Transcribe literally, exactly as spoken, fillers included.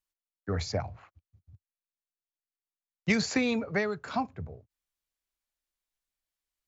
yourself. You seem very comfortable